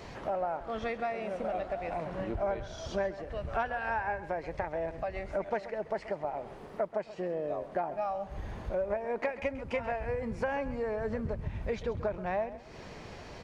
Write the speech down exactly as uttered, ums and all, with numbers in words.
Olha lá. Com joibei em cima da cabeça. Olha, olha, veja, olha, veja, está a ver? Olha, o peixe cavalo, o peixe galo. Quem, quem vai em desenho, este é o carneiro.